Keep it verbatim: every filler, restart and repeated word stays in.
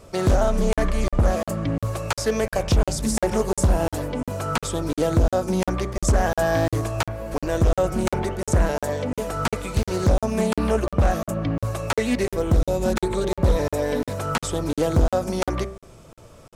Me love me, I give back. Say make I trust, we say no go slide. When me, I love me, I'm deep inside. When I love me, I'm deep inside. Make you give me love, man, you no look back. Say you did for love, I did good in bed. When me, I love me, I'm deep.